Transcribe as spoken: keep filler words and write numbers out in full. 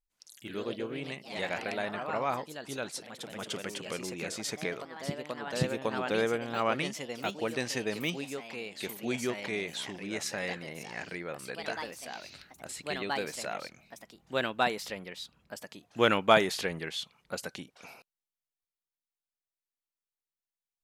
Y luego yo vine y agarré la N por abajo y la alcé, macho pecho peludo, y así se quedó. Así que cuando ustedes ven a Baní, acuérdense de mí, que fui yo que subí esa N arriba donde está. Así que ya ustedes saben. Bueno, bye strangers, hasta aquí. Bueno, bye strangers, hasta aquí.